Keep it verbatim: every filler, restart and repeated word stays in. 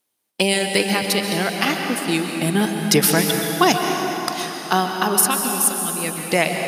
and they have to interact with you in a different way. Um, I was talking with someone the other day,